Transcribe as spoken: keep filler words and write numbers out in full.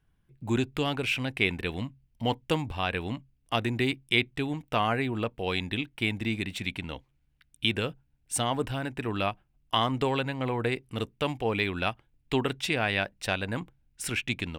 ഗുരുത്വാകർഷണ കേന്ദ്രവും മൊത്തം ഭാരവും അതിന്റെ ഏറ്റവും താഴെയുള്ള പോയിന്റിൽ കേന്ദ്രീകരിച്ചിരിക്കുന്നു, ഇത് സാവധാനത്തിലുള്ള ആന്ദോളനങ്ങളോടെ നൃത്തം പോലെയുള്ള തുടർച്ചയായ ചലനം സൃഷ്ടിക്കുന്നു.